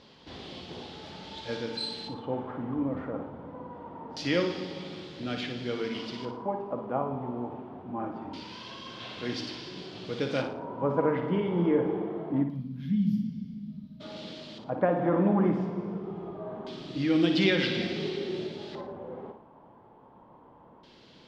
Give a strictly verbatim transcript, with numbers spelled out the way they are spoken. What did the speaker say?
Этот усопший юноша сел, начал говорить, и Господь отдал его матери. То есть вот это возрождение и жизнь. Опять вернулись ее надежды.